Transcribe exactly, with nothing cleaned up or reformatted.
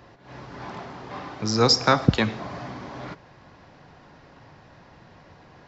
заставки